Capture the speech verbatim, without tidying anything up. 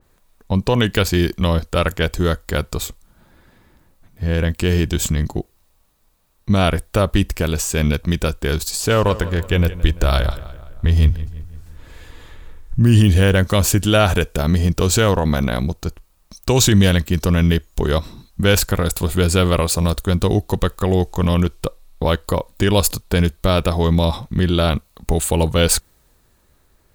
on Tonikäsi noin tärkeät hyökkäät tuossa. Heidän kehitys niin kuin määrittää pitkälle sen, että mitä tietysti seura tekee, kenet pitää ja mihin, mihin heidän kanssa sitten lähdetään, mihin tuo seura menee, mutta tosi mielenkiintoinen nippu ja veskareista voisi vielä sen verran sanoa, että kyllä tuo Ukko-Pekka Luukkonen on nyt, vaikka tilastot ei nyt päätä huimaa millään Buffalon vesk